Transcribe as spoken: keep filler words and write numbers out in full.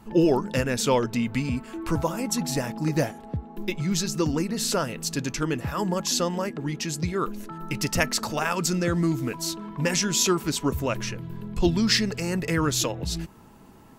or N S R D B, provides exactly that. It uses the latest science to determine how much sunlight reaches the Earth. It detects clouds and their movements, measures surface reflection, pollution and aerosols,